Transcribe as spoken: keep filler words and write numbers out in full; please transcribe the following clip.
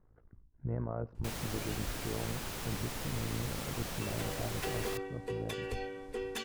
Mehrmals mussten wir wegen Störungen von Sitzungen durch die Landetage ausgeschlossen werden.